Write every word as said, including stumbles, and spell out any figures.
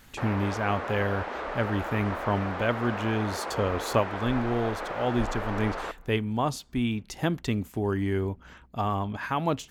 opportunities out there, everything from beverages to sublinguals to all these different things. They must be tempting for you. Um, how much